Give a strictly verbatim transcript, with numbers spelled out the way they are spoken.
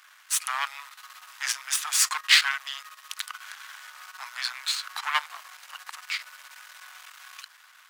Snarden, wir sind Mister Scott Shelby und wir sind Columbo. Quatsch.